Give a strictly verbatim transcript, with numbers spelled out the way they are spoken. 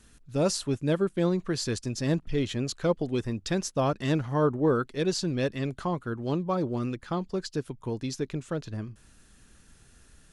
Thus, with never-failing persistence and patience coupled with intense thought and hard work, Edison met and conquered one by one the complex difficulties that confronted him.